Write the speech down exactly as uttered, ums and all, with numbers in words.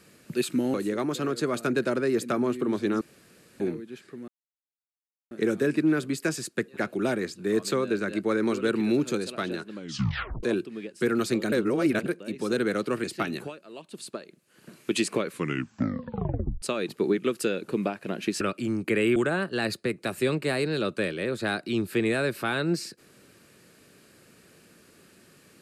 Llegamos anoche bastante tarde y estamos promocionando. El hotel tiene unas vistas espectaculares. De hecho, desde aquí podemos ver mucho de España. Pero nos encanta luego ir y poder ver otros de España. Pero increíble la expectación que hay en el hotel, ¿eh? O sea, infinidad de fans.